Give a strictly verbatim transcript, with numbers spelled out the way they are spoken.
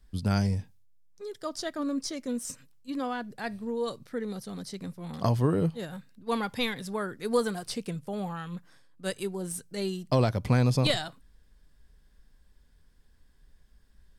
was dying. You need to go check on them chickens. You know, I I grew up pretty much on a chicken farm. Oh, for real? Yeah, where my parents worked. It wasn't a chicken farm, but it was they. Oh, like a plant or something? Yeah.